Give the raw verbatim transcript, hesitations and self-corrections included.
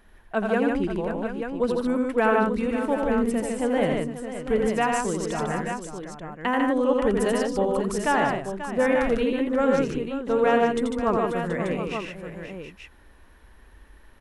of young people was grouped round beautiful Princess Helene, Prince Vasily's daughter, and the little Princess Bolkonskaya, very pretty and rosy, though rather too plump for her age.